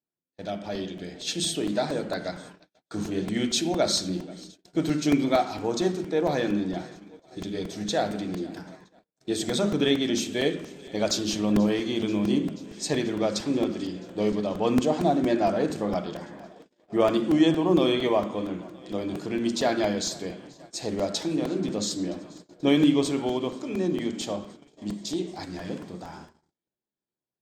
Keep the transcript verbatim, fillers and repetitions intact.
대답하여 이르되 실소이다 하였다가 그 후에 뉘우치고 갔으니 그 둘 중 누가 아버지의 뜻대로 하였느냐? 이르되 둘째 아들이니이다. 예수께서 그들에게 이르시되 내가 진실로 너에게 이르노니 세리들과 창녀들이 너희보다 먼저 하나님의 나라에 들어가리라. 요한이 의의 도로 너에게 왔거늘 너희는 그를 믿지 아니하였으되 세리와 창녀는 믿었으며 너희는 이것을 보고도 끝내 뉘우쳐 믿지 아니하였도다.